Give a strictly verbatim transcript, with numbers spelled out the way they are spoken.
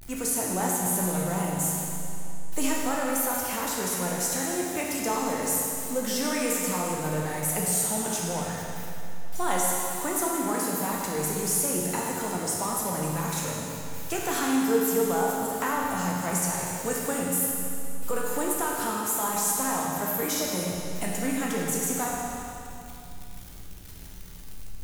fifty percent less than similar brands. They have buttery soft cashmere sweaters starting at fifty dollars, luxurious Italian leather bags, and so much more. Plus, Quince only works with factories that use safe, ethical, and responsible manufacturing. Get the high-end goods you love without the high price tag with Quince. Go to quince.com slash style for free shipping and three hundred sixty-five